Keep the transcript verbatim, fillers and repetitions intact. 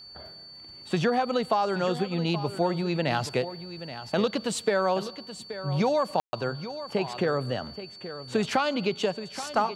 says your heavenly Father knows what you need before you even ask it. And look at the sparrows. Your Father takes care of them. So he's trying to get you, stop